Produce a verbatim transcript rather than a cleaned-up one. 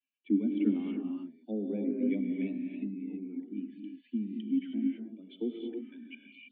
To Western eyes, already the young men in the older East seemed to be trampled by social conventions.